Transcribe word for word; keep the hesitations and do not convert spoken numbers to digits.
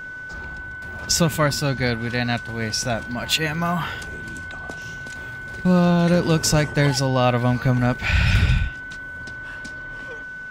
So far so good, we didn't have to waste that much ammo. But it looks like there's a lot of them coming up.